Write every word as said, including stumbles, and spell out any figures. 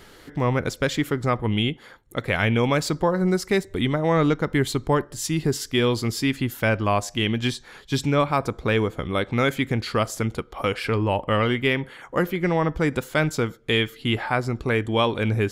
moment, especially for example me. Okay, I know my support in this case, but you might want to look up your support to see his skills and see if he fed last game, and just just know how to play with him. Like, know if you can trust him to push a lot early game, or if you're going to want to play defensive if he hasn't played well in his